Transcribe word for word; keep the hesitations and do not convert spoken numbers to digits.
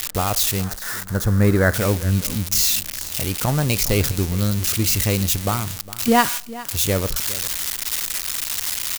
plaatsvindt. En dat zo'n medewerker ook niet iets... Ja, die kan er niks tegen doen, want dan verliest diegene zijn baan. Ja. Dus ja, wat...